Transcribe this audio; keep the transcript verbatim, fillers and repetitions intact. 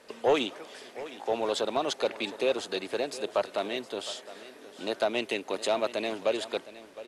Hoy, como los hermanos carpinteros de diferentes departamentos, netamente en Cochabamba tenemos varios carpinteros